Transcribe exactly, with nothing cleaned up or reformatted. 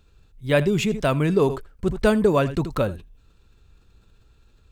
या दिवशी तामीळ लोक पुत्तांड वालतुक्कल